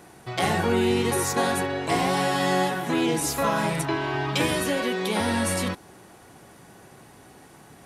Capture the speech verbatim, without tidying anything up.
Every disgust, every fight, is it against you?